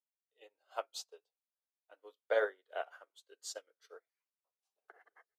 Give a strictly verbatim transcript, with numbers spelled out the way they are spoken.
in Hampstead and was buried at Hampstead Cemetery.